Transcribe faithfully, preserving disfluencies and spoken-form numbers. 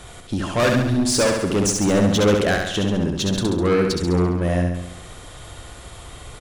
He hardened himself against the angelic action and the gentle words of the old man.